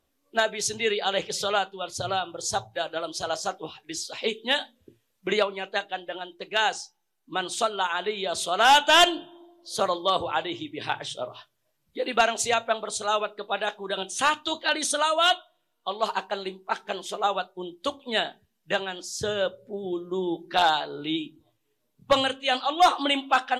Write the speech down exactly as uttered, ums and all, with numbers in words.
Nabi sendiri alaihi salatu wassalam bersabda dalam salah satu hadis sahihnya, beliau nyatakan dengan tegas, man shalla alayya salatan sallallahu alaihi biha asyarah. Jadi barang siapa yang berselawat kepadaku dengan satu kali selawat, Allah akan limpahkan selawat untuknya dengan sepuluh kali. Pengertian Allah melimpahkan